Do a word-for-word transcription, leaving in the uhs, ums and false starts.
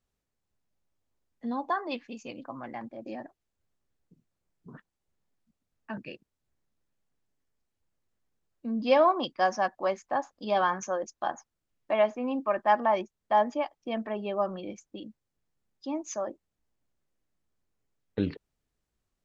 No tan difícil como la anterior. Ok. Llevo mi casa a cuestas y avanzo despacio, pero sin importar la distancia, siempre llego a mi destino. ¿Quién soy?